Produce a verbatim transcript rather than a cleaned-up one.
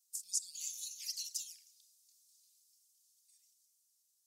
اليوم الوحيد اللي طلع